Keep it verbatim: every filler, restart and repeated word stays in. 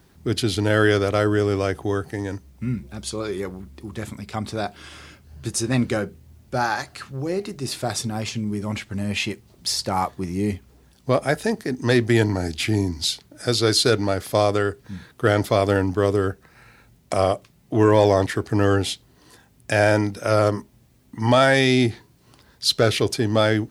which is an area that I really like working in. Mm, absolutely, yeah, we'll, we'll definitely come to that. But to then go back, where did this fascination with entrepreneurship start with you? Well, I think it may be in my genes. As I said, my father, mm. grandfather, and brother uh, were all entrepreneurs. And um, my specialty, my